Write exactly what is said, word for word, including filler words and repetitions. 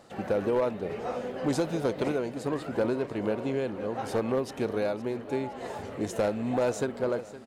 Hospital de Banda, muy satisfactorio también que son hospitales de primer nivel, ¿no? Que son los que realmente están más cerca de la